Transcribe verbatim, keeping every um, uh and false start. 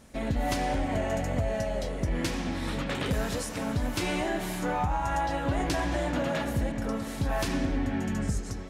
And you're just gonna be a fraud with nothing but fickle friends.